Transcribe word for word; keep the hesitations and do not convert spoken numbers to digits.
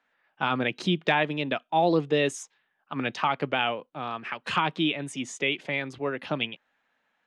I'm going to keep diving into all of this. I'm going to talk about um, how cocky N C State fans were coming